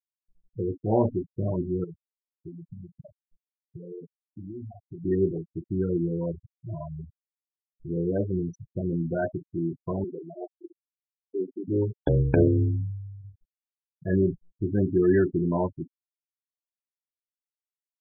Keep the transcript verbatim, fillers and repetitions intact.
So the quality cell here is so you have to be able to feel your um, your resonance coming back at you from the mouth. And you present your ear to the mouth.